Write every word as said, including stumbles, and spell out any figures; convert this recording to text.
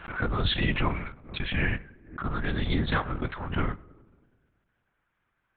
可能是一种就是个人的印象会不同，就是